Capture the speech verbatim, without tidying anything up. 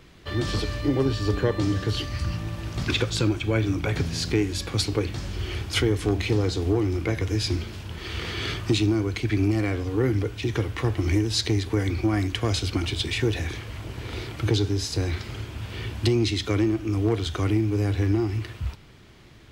Which is a, well, this is a problem because it's got so much weight on the back of the ski. There's possibly three or four kilos of water in the back of this, and as you know, we're keeping Nat out of the room, but she's got a problem here. This ski's weighing, weighing twice as much as it should have because of this uh, ding she's got in it and the water's got in without her knowing.